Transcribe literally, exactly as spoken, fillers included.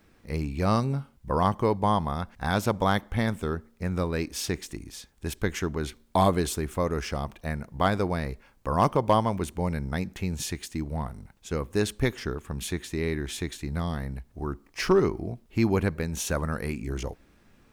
a young Barack Obama as a Black Panther in the late sixties. This picture was obviously photoshopped, and by the way, Barack Obama was born in nineteen sixty-one. So if this picture from sixty-eight or sixty-nine were true, he would have been seven or eight years old.